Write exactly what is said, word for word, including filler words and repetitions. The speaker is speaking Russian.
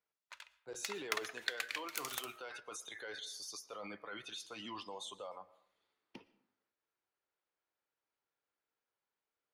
Насилие возникает только в результате подстрекательства со стороны правительства Южного Судана.